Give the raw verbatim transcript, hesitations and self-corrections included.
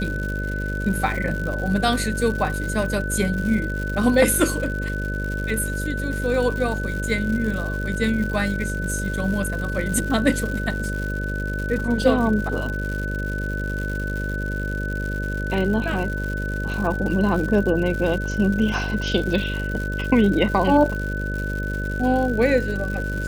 挺烦人的。我们当时就管学校叫监狱，然后每次回每次去就说又又要回监狱了，回监狱关一个星期，周末才能回家那种感觉。这样子。哎，那还还我们两个的那个经历还挺就是不一样的。哦，哦，我也觉得还挺